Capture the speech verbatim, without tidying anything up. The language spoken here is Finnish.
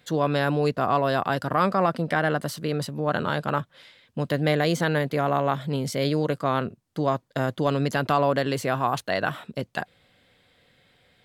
Suomea ja muita aloja aika rankallakin kädellä tässä viimeisen vuoden aikana, mutta että meillä isännöintialalla niin se ei juurikaan tuo, äh, tuonut mitään taloudellisia haasteita, että